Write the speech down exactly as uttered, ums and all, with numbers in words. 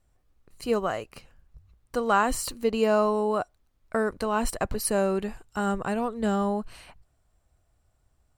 feel like. The last video, or the last episode, um, I don't know